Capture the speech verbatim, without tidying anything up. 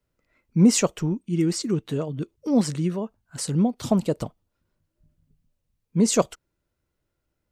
Mais surtout, il est aussi l'auteur de onze livres à seulement trente-quatre ans. Mais surtout,